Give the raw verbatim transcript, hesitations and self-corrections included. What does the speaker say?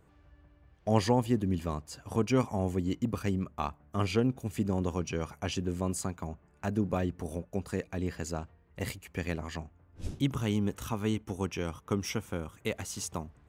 En janvier deux mille vingt, Roger a envoyé Ibrahim A, un jeune confident de Roger âgé de vingt-cinq ans, à Dubaï pour rencontrer Ali Reza et récupérer l'argent. Ibrahim travaillait pour Roger comme chauffeur et assistant